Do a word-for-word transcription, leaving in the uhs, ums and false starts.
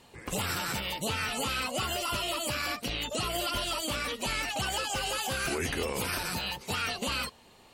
Wake up.